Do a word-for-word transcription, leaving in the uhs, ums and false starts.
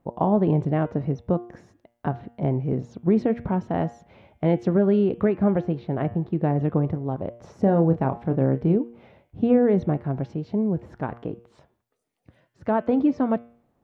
all the ins and outs of his books of, and his research process. And it's a really great conversation. I think you guys are going to love it. So without further ado, here is my conversation with Scott Gates. Scott, thank you so much